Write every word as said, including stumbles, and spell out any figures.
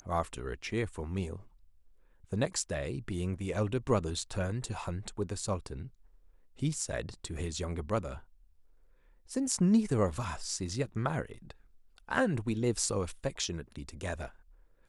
after a cheerful meal. The next day, being the elder brother's turn to hunt with the Sultan, he said to his younger brother, "Since neither of us is yet married, and we live so affectionately together,